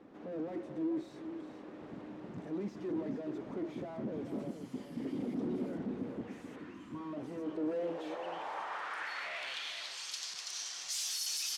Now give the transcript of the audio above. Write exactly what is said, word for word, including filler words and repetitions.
What I'd like to do is at least give my guns a quick shot of uh, while I'm here at the range.